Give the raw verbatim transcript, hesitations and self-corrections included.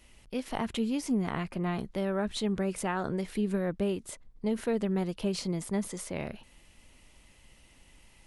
If after using the aconite the eruption breaks out and the fever abates, no further medication is necessary.